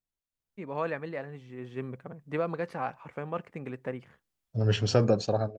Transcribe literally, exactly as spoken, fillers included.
يبقى هو اللي يعمل لي اعلان الج- الجيم كمان. دي بقى ما جاتش ع- حرفيا ماركتنج للتاريخ. انا مش مصدق بصراحه